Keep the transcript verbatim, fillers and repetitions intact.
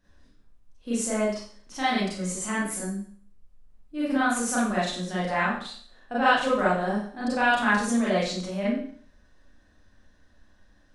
he said, turning to Missus Hanson. "You can answer some questions, no doubt, about your brother and about matters in relation to him."